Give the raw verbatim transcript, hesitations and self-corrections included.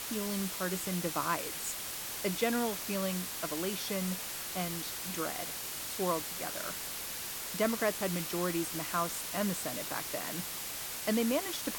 healing partisan divides. A general feeling of elation and dread swirled together. Democrats had majorities in the House and the Senate back then, and they managed to